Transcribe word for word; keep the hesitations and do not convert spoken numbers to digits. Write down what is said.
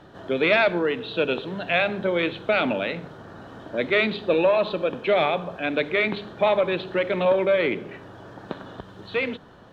to the average citizen and to his family against the loss of a job and against poverty-stricken old age. It seems